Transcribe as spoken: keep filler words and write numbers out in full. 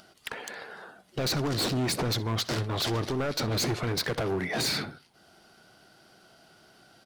Les següents llistes mostren els guardonats en les diferents categories.